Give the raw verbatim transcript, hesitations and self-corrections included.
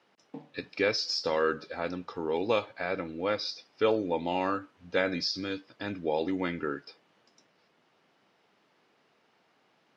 It guest-starred Adam Carolla, Adam West, Phil LaMarr, Danny Smith, and Wally Wingert.